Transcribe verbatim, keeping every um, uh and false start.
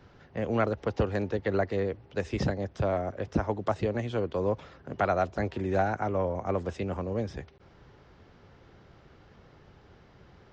eh, una respuesta urgente que es la que precisan esta, estas ocupaciones y sobre todo eh, para dar tranquilidad a los, a los vecinos onubenses.